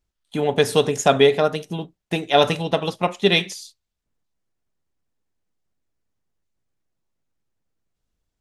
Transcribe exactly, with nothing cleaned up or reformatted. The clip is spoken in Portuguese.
que uma pessoa tem que saber é que ela tem que, lu- tem, ela tem que lutar pelos próprios direitos.